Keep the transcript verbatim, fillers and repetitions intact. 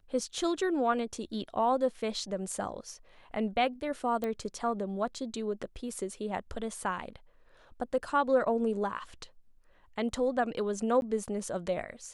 His children wanted to eat all the fish themselves, and begged their father to tell them what to do with the pieces he had put aside. But the cobbler only laughed, and told them it was no business of theirs.